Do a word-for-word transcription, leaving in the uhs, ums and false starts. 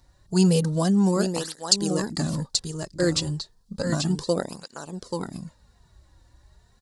We made one more we made one to be let go, to be let go. Urgent, but urgent, not imploring, but not imploring.